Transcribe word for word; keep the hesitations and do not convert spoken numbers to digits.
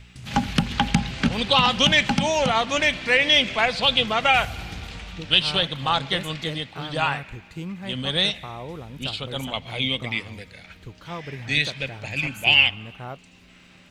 उनको आधुनिक टूल, आधुनिक ट्रेनिंग, पैसों की मदद, वैश्विक मार्केट उनके लिए खुल जाए, ये मेरे विश्वकर्मा भाइयों के लिए हमने कहा। देश में पहली बार